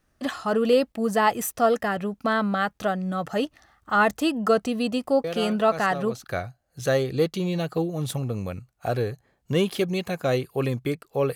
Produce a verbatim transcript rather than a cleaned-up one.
मन्दिरहरूले पूजास्थलका रूपमा मात्र नभई आर्थिक गतिविधिको केन्द्रका रूपमा जाय लेटिनिनाखौ उनसंदोंमोन आरो नै खेबनि थाखाय अलिम्पिक अल